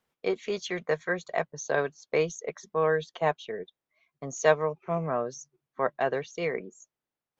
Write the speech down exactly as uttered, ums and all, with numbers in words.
It featured the first episode "Space Explorers Captured" and several promos for other series.